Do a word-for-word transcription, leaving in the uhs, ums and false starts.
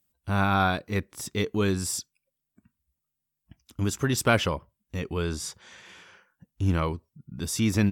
Uh, it it was it was pretty special. It was, you know, the season